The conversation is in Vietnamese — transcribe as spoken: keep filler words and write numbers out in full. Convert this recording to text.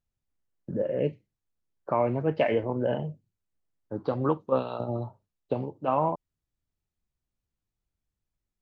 để coi nó có chạy được không đấy. Rồi trong lúc uh, trong lúc đó